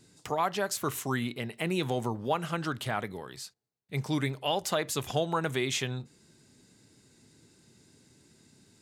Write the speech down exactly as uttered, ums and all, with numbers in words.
projects for free in any of over one hundred categories, including all types of home renovation,